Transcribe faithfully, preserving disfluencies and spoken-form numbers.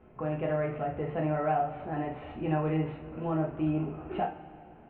going to get a race like this anywhere else, and it's, you know, it is one of the